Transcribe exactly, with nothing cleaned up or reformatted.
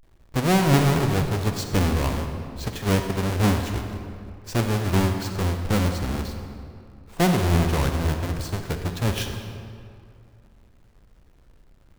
The wall mineral waters of Spinbrook, situated in Hornsey, several leagues from premises, formerly enjoyed a magnificent reputation.